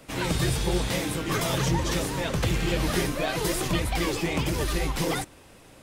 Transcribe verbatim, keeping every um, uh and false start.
Invisible hands on your arms, you just felt. If you ever been back, this against fears, then do the thing close.